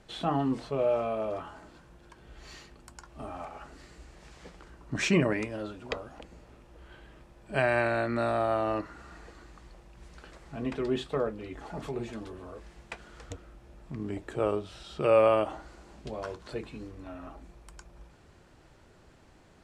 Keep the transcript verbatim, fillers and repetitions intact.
Some uh, uh, machinery, as it were, and uh, I need to restart the convolution reverb because uh, while taking uh,